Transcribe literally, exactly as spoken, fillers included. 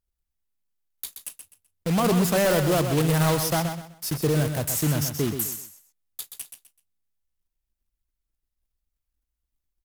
Umaru Musa Yar'Adua bụ onye Hausa sitere na Katsina steeti.